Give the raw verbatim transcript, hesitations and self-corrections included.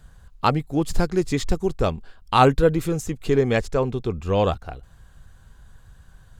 আমি কোচ থাকলে চেষ্টা করতাম আল্ট্রা ডিফেন্সিভ খেলে ম্যাচটা অন্তত ড্র রাখার।